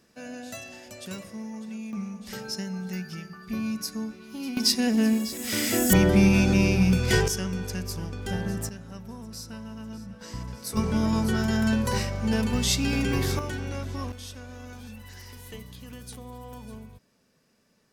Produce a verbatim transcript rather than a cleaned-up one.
جوونیم زندگی بی تو هیچه، میبینی سمت تو پرت حواسم، تو با من نباشی میخوام نباشم فکر تو